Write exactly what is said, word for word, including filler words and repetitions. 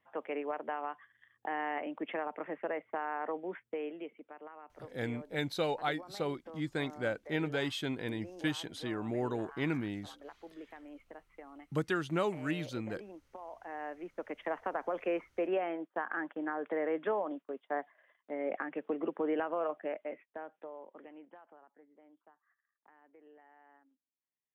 che riguardava uh, in cui c'era la professoressa Robustelli e si parlava proprio and di and so I so you think that innovation and efficiency are mortal enemies, but there's no reason that uh, visto che c'era stata qualche esperienza anche in altre regioni, poi c'è eh, anche quel gruppo di lavoro che è stato organizzato dalla presidenza uh, del